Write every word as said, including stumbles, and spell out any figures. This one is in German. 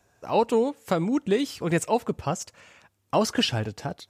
Auto vermutlich, und jetzt aufgepasst, ausgeschaltet hat